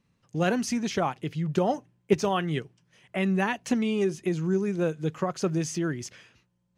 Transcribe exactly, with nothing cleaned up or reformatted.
Let him see the shot. If you don't, it's on you. And that to me is is really the the crux of this series.